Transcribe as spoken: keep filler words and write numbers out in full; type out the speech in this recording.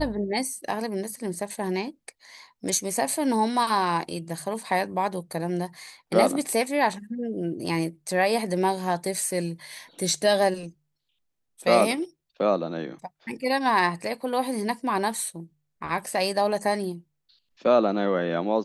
أغلب الناس أغلب الناس اللي مسافرة هناك مش مسافرة إن هما يتدخلوا في حياة بعض والكلام ده. لا الناس لا. بتسافر عشان يعني تريح دماغها، تفصل، تشتغل. فعلا فاهم؟ فعلا ايوه. عشان كده ما هتلاقي كل واحد هناك مع نفسه، عكس أي دولة تانية. فعلا ايوه، هي معظم